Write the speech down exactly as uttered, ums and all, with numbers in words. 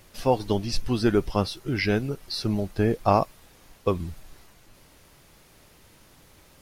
Force d'en disposer le prince Eugène se montait à hommes.